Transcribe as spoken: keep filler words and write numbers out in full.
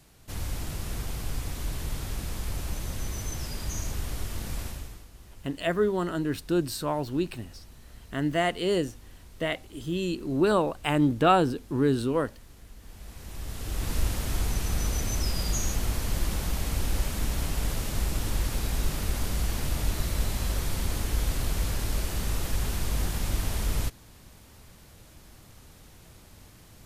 And everyone understood Saul's weakness, and that is that he will and does resort